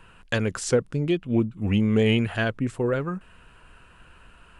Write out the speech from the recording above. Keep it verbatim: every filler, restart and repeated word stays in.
and accepting it would remain happy forever?